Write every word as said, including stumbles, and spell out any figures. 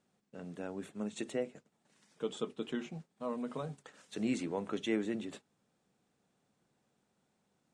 and uh, we've managed to take it. Good substitution, Aaron McLean? It's an easy one because Jay was injured.